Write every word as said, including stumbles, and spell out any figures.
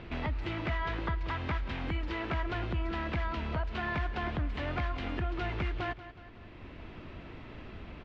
От тебя а -а -а, диджей барменки назвал, папа потанцевал, другой ты по...